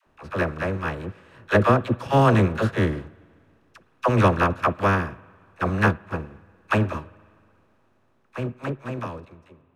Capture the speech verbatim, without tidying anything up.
สแลมได้ไหมแล้วก็อีกข้อหนึ่งก็คือต้องยอมรับครับว่าน้ำหนักมันไม่เบาไม่ไม่ไม่เบาจริงๆ